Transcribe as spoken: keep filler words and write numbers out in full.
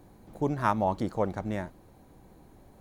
คุณหาหมอกี่คนครับเนี่ย